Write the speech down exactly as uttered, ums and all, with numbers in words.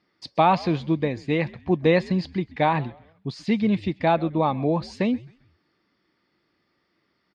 os pássaros do deserto pudessem explicar-lhe o significado do amor sem